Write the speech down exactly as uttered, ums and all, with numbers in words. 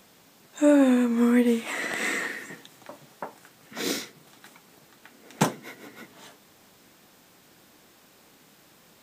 Oh, I'm ready.